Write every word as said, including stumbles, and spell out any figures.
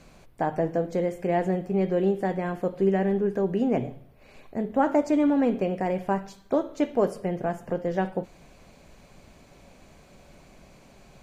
Tatăl tău Ceresc creează în tine dorința de a înfăptui la rândul tău binele. În toate acele momente în care faci tot ce poți pentru a-ți proteja copilul,